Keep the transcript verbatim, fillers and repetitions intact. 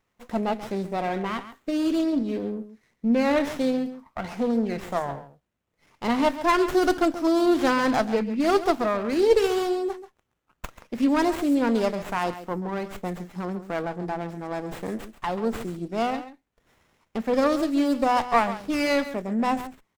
connections that are not feeding you, nourishing, or healing your soul. And I have come to the conclusion of your beautiful reading. If you want to see me on the other side for more expensive healing for eleven dollars and eleven cents, I will see you there. And for those of you that are here for the mess,